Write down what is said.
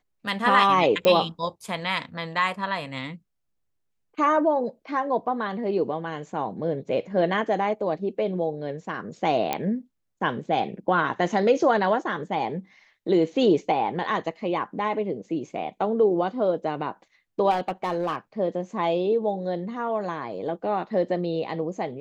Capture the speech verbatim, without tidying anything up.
มันเท่าใช่ไหร่นะไอ้ตัวงบฉันน่ะมันได้เท่าไหร่นะถ้าวงถ้างบประมาณเธออยู่ประมาณสองหมื่นเจ็ดเธอน่าจะได้ตัวที่เป็นวงเงินสามแสนสามแสนกว่าแต่ฉันไม่ชัวร์นะว่าสามแสนหรือสี่แสนมันอาจจะขยับได้ไปถึงสี่แสนต้องดูว่าเธอจะแบบตัวประกันหลักเธอจะใช้วงเงินเท่าไหร่แล้วก็เธอจะมีอนุสัญ